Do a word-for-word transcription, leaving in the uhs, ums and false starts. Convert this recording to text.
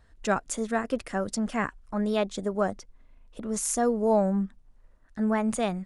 dropped his ragged coat and cap on the edge of the wood, it was so warm, and went in